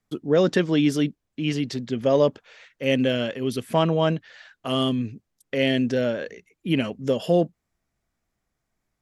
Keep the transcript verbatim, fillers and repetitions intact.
relatively easily easy to develop, and uh, it was a fun one. Um, and uh, you know, the whole